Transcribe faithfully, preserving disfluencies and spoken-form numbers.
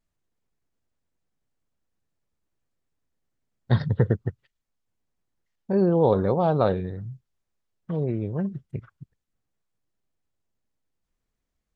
เออบอกแล้วว่าอร่อยเออไม่